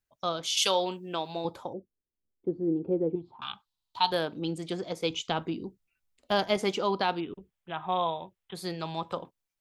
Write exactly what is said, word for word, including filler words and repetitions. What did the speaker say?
呃 show no moto， 就是你可以再去查，它的名字就是 S H W， 呃 S H O W， 然后就是 no moto。